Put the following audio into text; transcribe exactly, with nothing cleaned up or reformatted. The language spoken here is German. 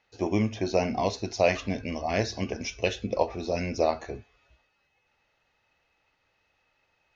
Er ist berühmt für seinen ausgezeichneten Reis und entsprechend auch für seinen Sake.